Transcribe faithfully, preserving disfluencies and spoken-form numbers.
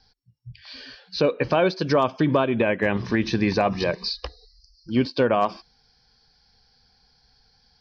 So if I was to draw a free body diagram for each of these objects, you'd start off